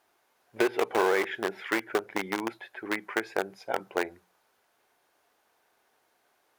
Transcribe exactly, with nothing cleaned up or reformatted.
This operation is frequently used to represent sampling.